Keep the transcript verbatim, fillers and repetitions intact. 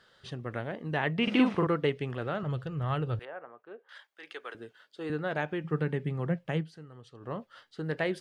Mention பண்றாங்க. இந்த additive புரோட்டோடைப்பிங்ல தான் நமக்கு நாலு வகையா நமக்கு பிரிக்கப்படுது. ஸோ இதுதான் ரேபிட் புரோட்டோடைப்பிங்கோட டைப்ஸ்ன்னு நம்ம சொல்றோம். ஸோ இந்த டைப்ஸ்